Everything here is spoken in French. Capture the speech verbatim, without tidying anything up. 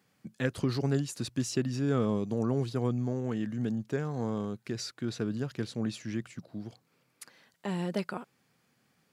Être journaliste spécialisé euh, dans l'environnement et l'humanitaire, euh, qu'est-ce que ça veut dire? Quels sont les sujets que tu couvres? Euh, D'accord.